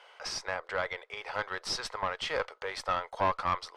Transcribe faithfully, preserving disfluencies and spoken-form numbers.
a Snapdragon eight hundred system on a chip based on Qualcomm's